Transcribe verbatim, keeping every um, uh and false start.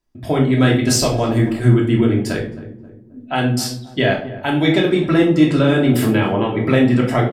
point you maybe to someone who, who would be willing to. And yeah, and we're going to be blended learning from now on, aren't we? Blended approach.